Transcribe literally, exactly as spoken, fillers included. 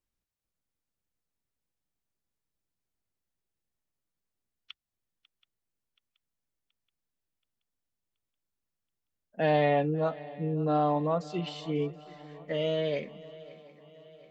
É, n- não, não assisti. É,